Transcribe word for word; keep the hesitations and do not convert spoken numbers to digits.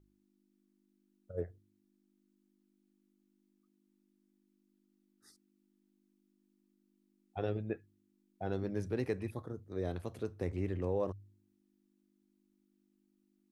أيوه. انا من... انا بالنسبه لي كانت دي فقره، يعني فتره تغيير اللي هو